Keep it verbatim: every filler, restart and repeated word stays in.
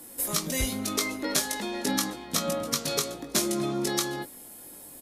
for me.